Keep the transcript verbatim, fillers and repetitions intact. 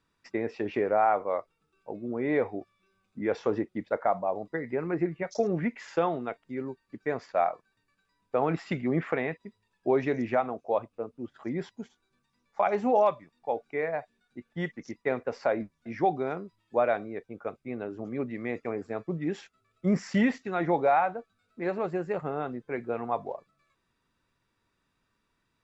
assistência gerava algum erro e as suas equipes acabavam perdendo, mas ele tinha convicção naquilo que pensava. Então ele seguiu em frente, hoje ele já não corre tantos riscos, faz o óbvio, qualquer equipe que tenta sair jogando, Guarani aqui em Campinas, humildemente é um exemplo disso, insiste na jogada, mesmo às vezes errando, entregando uma bola.